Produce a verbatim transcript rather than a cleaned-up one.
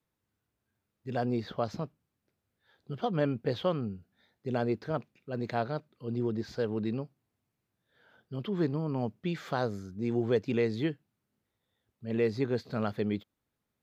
de l'année soixante, nous ne sommes pas même personne de l'année trente, l'année quarante, au niveau des cerveaux de nous. Nous trouvons nous dans une phase d'ouvrir les yeux, mais les yeux restent dans la fermeture.